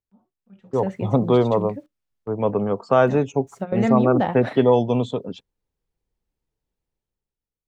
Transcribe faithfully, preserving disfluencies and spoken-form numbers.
O çok Yok ses getirmişti duymadım. çünkü. Duymadım yok. Ya Sadece çok söylemeyeyim insanların de. tepkili olduğunu sö-